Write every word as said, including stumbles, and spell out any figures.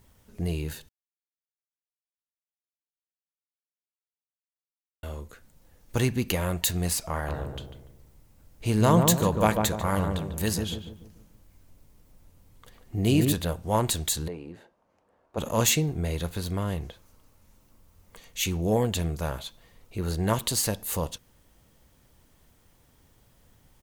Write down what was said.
Níomh. But he began to miss Ireland. He longed to go back to Ireland and visit. Niamh did not want him to leave, but Oisín made up his mind. She warned him that he was not to set foot